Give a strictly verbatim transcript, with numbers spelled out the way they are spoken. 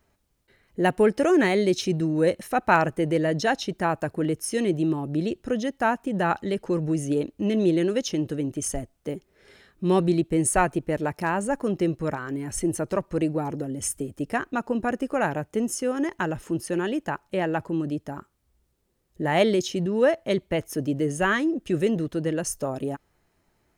La poltrona L C due fa parte della già citata collezione di mobili progettati da Le Corbusier nel millenovecentoventisette. Mobili pensati per la casa contemporanea, senza troppo riguardo all'estetica, ma con particolare attenzione alla funzionalità e alla comodità. La L C due è il pezzo di design più venduto della storia.